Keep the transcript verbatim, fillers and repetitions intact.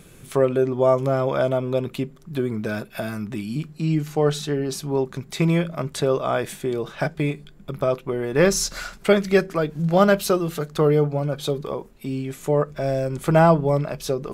for a little while now, and I'm gonna keep doing that, and the E U four series will continue until I feel happy about where it is. I'm trying to get like one episode of Factorio, one episode of E U four, and for now one episode of